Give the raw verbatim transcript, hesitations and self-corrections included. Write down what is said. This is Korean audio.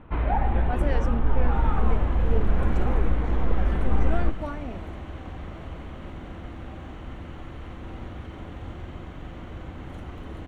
맞아요. 좀 그런 근데 그게 좀 그런 과예요.